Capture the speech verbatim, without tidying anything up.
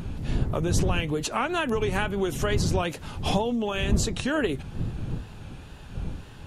of this language. I'm not really happy with phrases like Homeland Security.